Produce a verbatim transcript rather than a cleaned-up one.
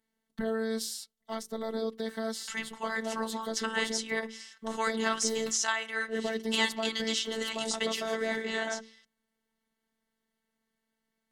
Paris, hasta Laredo, Texas. Supreme Court for a long time, so you're a courthouse insider. And in addition to that, you spent your career as